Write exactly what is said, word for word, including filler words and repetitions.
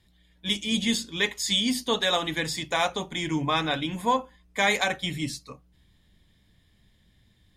Li iĝis lekciisto de la universitato pri rumana lingvo kaj arkivisto.